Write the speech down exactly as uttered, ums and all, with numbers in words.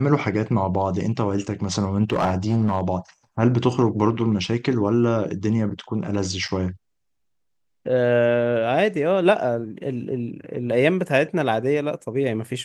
تعملوا حاجات مع بعض انت وعيلتك مثلا وانتوا قاعدين مع بعض، هل بتخرج برضو المشاكل ولا الدنيا بتكون ألذ شوية؟ آه عادي، اه لا ال ال ال الايام بتاعتنا العاديه لا طبيعي مفيش